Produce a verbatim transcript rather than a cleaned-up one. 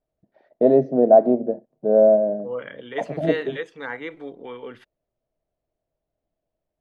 ايه الاسم العجيب ده ده هو الاسم فيه الاسم عجيب و- و-